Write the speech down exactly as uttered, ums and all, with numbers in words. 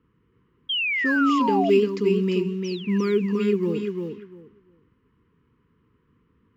Show me the way to Mergui Road.